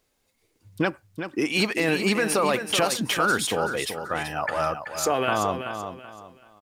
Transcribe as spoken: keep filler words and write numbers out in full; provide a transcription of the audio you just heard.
Nope, nope. Even even, even so, like even Justin so, like, Turner stole a base for crying out loud. Saw that. Um, saw that. Saw that.